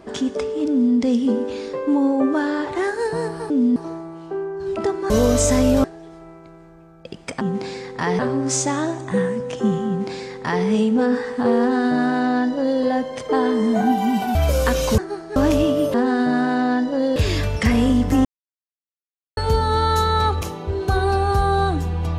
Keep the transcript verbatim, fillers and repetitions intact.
Hindi mo maramdaman ko sa'yo. Ikaw araw sa akin ay mahalaga. Ako ay kaibigan.